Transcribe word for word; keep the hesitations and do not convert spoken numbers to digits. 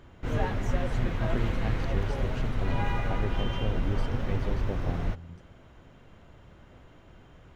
Property tax jurisdiction allows for agricultural use appraisals for farmland.